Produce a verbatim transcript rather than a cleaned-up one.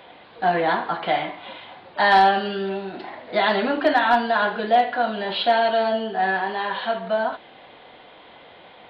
Oh yeah, okay. um, يعني ممكن أن أقول لكم نشارا أنا أحبه